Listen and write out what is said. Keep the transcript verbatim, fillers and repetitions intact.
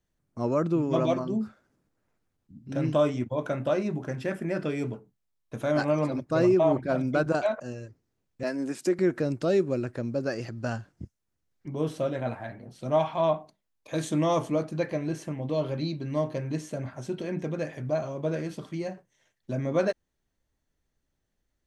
ما برضو ده لما برضو كان مم. طيب، هو كان طيب وكان شايف ان هي طيبه. انت فاهم ان لا، انا لما كان طيب طلبتها مش وكان عارف ايه بدأ وبتاع. آه، يعني تفتكر كان طيب ولا كان بدأ يحبها؟ بص اقول لك على حاجه الصراحه، تحس ان هو في الوقت ده كان لسه الموضوع غريب، ان هو كان لسه، انا حسيته امتى بدا يحبها او بدا يثق فيها، لما بدا